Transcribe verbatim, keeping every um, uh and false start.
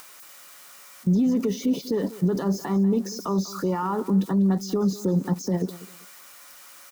Diese Geschichte wird als ein Mix aus Real- und Animationsfilm erzählt.